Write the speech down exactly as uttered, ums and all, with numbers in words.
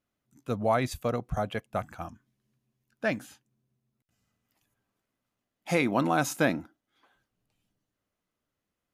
the wise photo project dot com. Thanks. Hey, one last thing.